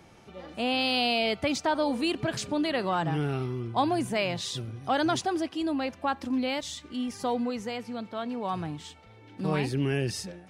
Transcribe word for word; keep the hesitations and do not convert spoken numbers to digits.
É, tem estado a ouvir para responder agora. Não. Ó Moisés, ora, nós estamos aqui no meio de quatro mulheres e só o Moisés e o António homens, não pois, é? Pois, mas